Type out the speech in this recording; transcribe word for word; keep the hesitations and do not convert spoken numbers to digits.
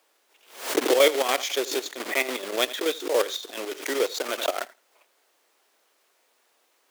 The boy watched as his companion went to his horse and withdrew a scimitar.